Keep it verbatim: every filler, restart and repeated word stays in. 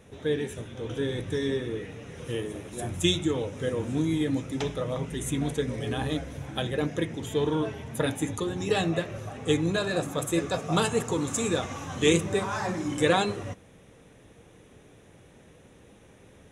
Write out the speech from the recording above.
Pérez, autor de este eh, sencillo pero muy emotivo trabajo que hicimos en homenaje al gran precursor Francisco de Miranda, en una de las facetas más desconocidas de este gran